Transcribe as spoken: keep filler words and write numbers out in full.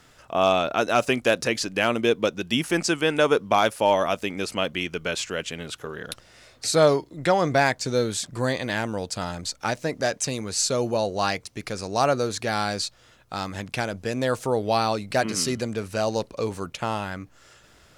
Uh, I, I think that takes it down a bit, but the defensive end of it, by far, I think this might be the best stretch in his career. So going back to those Grant and Admiral times, I think that team was so well liked because a lot of those guys um, had kind of been there for a while. You got mm. to see them develop over time.